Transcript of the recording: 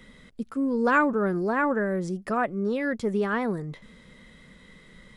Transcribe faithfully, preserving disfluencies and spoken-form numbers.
It grew louder and louder as he got nearer to the island.